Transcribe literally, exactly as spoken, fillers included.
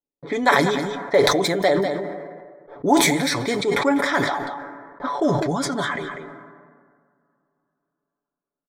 君大义在头前带路，我举着手电就突然看到他后脖子那里